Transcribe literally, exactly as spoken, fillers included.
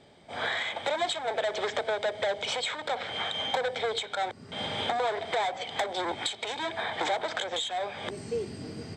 При начальном обороте выступает от пять тысяч футов. Код ответчика ноль пять один четыре. Запуск разрешаю.